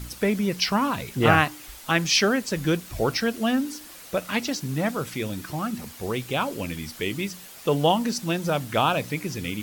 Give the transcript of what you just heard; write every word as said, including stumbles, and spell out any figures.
It's baby a try. Yeah. I, I'm sure it's a good portrait lens, but I just never feel inclined to break out one of these babies. The longest lens I've got, I think, is an eighty.